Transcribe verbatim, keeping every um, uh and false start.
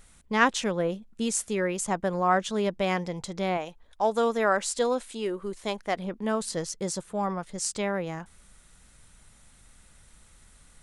Naturally, these theories have been largely abandoned today, although there are still a few who think that hypnosis is a form of hysteria.